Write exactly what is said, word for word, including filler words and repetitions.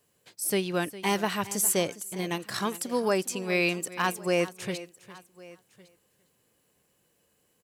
so you won't so you ever won't have ever to sit have to in an uncomfortable waiting rooms as with tr-